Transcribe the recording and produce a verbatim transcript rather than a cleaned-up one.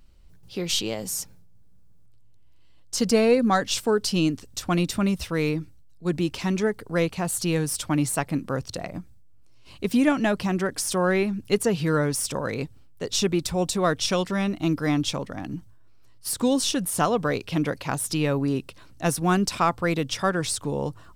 Here she is. Today, March fourteenth, twenty twenty-three, would be Kendrick Ray Castillo's twenty-second birthday. If you don't know Kendrick's story, it's a hero's story that should be told to our children and grandchildren. Schools should celebrate Kendrick Castillo Week as one top-rated charter school